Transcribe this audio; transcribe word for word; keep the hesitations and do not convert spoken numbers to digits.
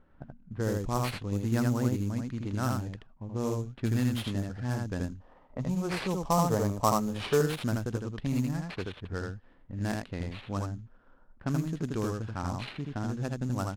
Very possibly the young lady might be denied, although to him she never had been, and he was still pondering upon the surest method of obtaining access to her in that case when, coming to the door of the house, he found it had been left